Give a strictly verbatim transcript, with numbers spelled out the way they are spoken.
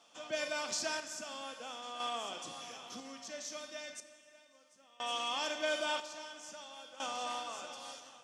ببخشن سادات کوچه شده تار ببخشن سادات